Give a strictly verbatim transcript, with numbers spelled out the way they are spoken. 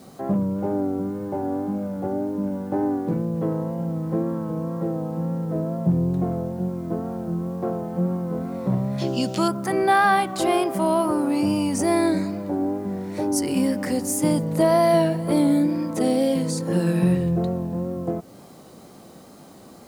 You booked the night train for a reason, so you could sit there in this hurt.